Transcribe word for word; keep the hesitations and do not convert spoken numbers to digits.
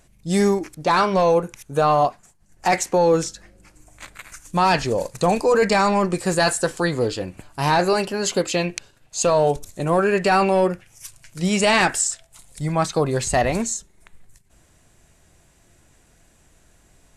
you download the Exposed module. Don't go to download because that's the free version. I have the link in the description. So in order to download these apps, you must go to your settings.